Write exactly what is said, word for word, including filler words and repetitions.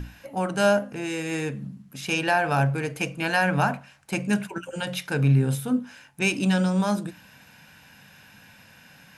Orada e, şeyler var, böyle tekneler var. Tekne turlarına çıkabiliyorsun ve inanılmaz